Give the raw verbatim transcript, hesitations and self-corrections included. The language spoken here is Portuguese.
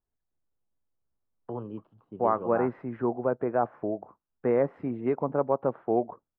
Bonito de se ver Pô, agora jogar. Esse jogo vai pegar fogo. P S G contra Botafogo.